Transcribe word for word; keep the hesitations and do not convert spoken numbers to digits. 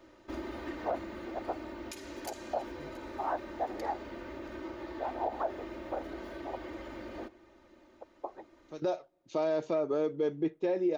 فده ف- فبالتالي